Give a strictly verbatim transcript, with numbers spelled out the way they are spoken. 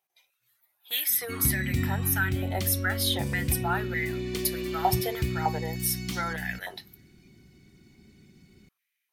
He soon started consigning express shipments by rail between Boston and Providence, Rhode Island.